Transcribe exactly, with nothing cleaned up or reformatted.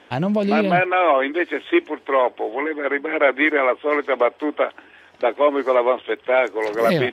Ah, non voglio ma, dire... ma no, invece sì, purtroppo, voleva arrivare a dire la solita battuta da comico all'avanspettacolo, che la P